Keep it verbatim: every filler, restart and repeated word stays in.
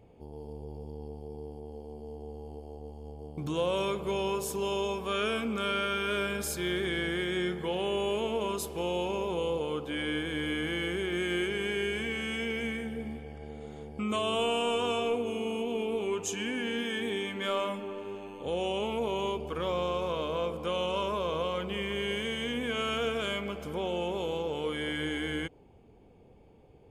Благословене си, Господи, научи мя оправданием Твоим.